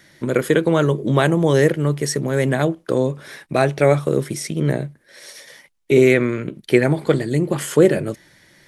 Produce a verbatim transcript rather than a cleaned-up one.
Me refiero como a lo humano moderno que se mueve en auto, va al trabajo de oficina. Em, quedamos con la lengua afuera, ¿no?